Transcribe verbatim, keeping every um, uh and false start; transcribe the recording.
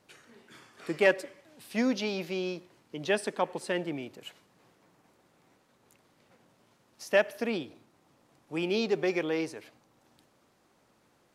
to get few G E V in just a couple centimeters. Step three, we need a bigger laser.